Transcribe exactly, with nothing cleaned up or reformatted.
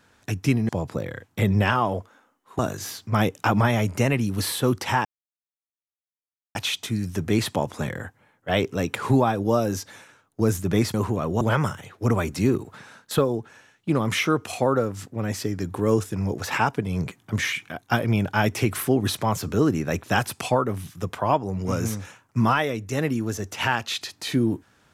I didn't know a ball player. And now was my uh, my identity was so attached to the baseball player, right? Like who I was was the baseball, who I was. Who am I? What do I do? So, you know, I'm sure part of when I say the growth and what was happening, I'm sh- I mean, I take full responsibility. Like that's part of the problem was mm-hmm. my identity was attached to